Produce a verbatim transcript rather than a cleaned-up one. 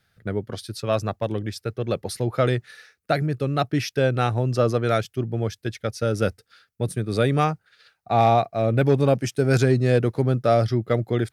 nebo prostě co vás napadlo, když jste tohle poslouchali, tak mi to napište na honza zavináč turbomož tečka cé zet. Moc mě to zajímá. A, a nebo to napište veřejně do komentářů, kamkoliv,